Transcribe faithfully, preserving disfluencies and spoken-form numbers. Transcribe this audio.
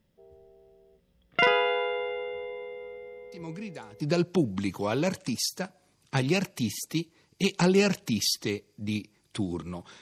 Gridati dal pubblico all'artista, agli artisti e alle artiste di turno.